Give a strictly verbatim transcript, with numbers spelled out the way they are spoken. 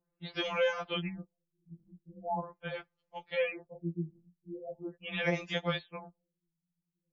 È un reato di morte, ok? Inerenti a questo.